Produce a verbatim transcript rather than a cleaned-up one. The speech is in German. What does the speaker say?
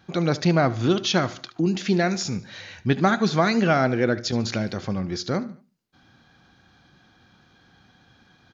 um das Thema Wirtschaft und Finanzen mit Markus Weingran, Redaktionsleiter von onvista.